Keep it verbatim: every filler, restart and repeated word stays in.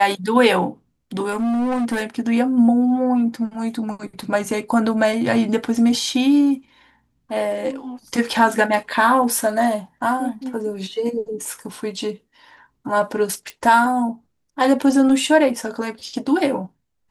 aí doeu. Doeu muito, eu lembro que doía muito, muito, muito. Mas aí quando me... aí depois mexi, é, teve que rasgar minha calça, né? Ah, fazer o gesso, que eu fui de lá pro hospital. Aí depois eu não chorei, só que eu lembro que doeu.